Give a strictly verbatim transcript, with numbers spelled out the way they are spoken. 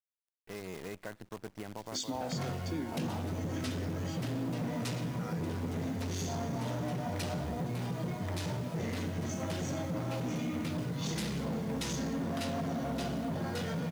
eh, dedicar tu propio tiempo para small step too.